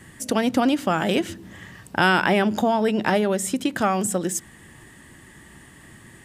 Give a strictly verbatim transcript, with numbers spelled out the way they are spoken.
twenty twenty-five, uh, I am calling Iowa City Council